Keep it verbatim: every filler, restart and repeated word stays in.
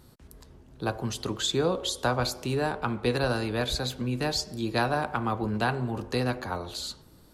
La construcció està bastida amb pedra de diverses mides lligada amb abundant morter de calç.